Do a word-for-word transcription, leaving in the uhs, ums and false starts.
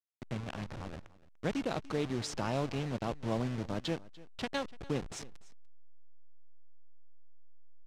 I call it. Ready to upgrade your style game without blowing your budget? Check out Quiz.